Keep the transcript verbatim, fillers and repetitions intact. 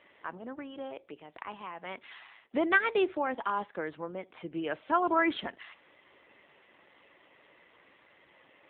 I'm going to read it because I haven't. The ninety-fourth Oscars were meant to be a celebration